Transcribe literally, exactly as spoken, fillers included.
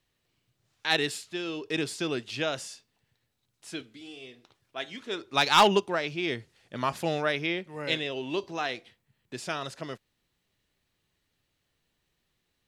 it is still it'll still adjust to being like you could like I'll look right here and my phone right here, right. and it'll look like the sound is coming.